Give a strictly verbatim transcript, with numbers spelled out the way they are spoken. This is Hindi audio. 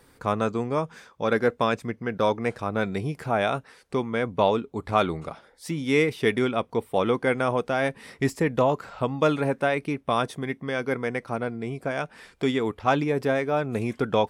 खाना दूंगा, और अगर पाँच मिनट में डॉग ने खाना नहीं खाया तो मैं बाउल उठा लूँगा। सी ये शेड्यूल आपको फॉलो करना होता है। इससे डॉग हम्बल रहता है कि पाँच मिनट में अगर मैंने खाना नहीं खाया तो ये उठा लिया जाएगा, नहीं तो डॉग